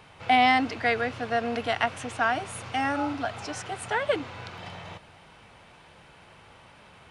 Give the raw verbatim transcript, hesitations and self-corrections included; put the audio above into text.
and a great way for them to get exercise. And let's just get started.